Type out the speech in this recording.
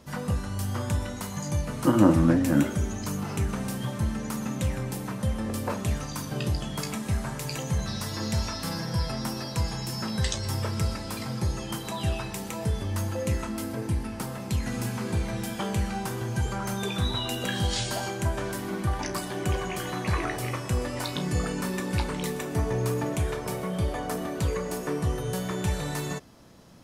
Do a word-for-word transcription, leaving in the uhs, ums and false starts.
Oh man.